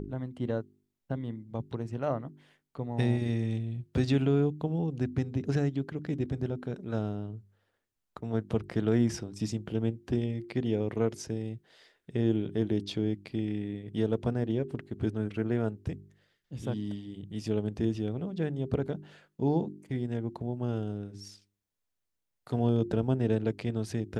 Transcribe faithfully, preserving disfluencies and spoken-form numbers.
la mentira también va por ese lado, ¿no? Como, Eh, pues yo lo veo como depende, o sea, yo creo que depende la, ca- la, como el por qué lo hizo. Si simplemente quería ahorrarse el, el hecho de que iba a la panadería porque pues no es relevante exacto, y, y solamente decía, bueno, ya venía para acá, o que viene algo como más, como de otra manera en la que no sé,